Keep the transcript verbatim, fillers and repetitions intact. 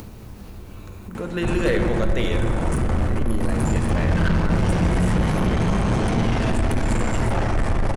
ก็เรื่อยๆปกติไม่มีอะไรเปลี่ยนแปลง